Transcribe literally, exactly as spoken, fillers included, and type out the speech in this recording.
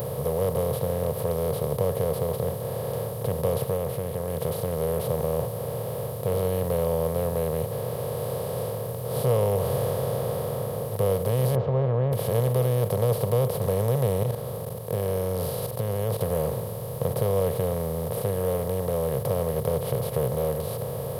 the web hosting for this or the podcast hosting to Buzzsprout, so you can reach us through there somehow. There's an email on there maybe. So, but the easiest way to reach anybody at the Nest of Butts, mainly me, is through the Instagram. Until I can figure out an email, I get time to get that shit straightened out.